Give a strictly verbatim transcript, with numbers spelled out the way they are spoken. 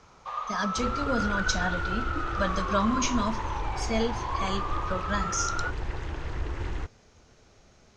The objective was not charity, but the promotion of self-help programs.